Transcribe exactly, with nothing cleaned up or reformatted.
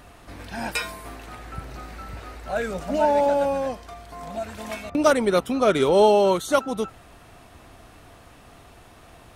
아유, 한 마리밖에 안 돼. 두 마리 도망가. 퉁갈입니다, 퉁갈이. 오, 시작부터.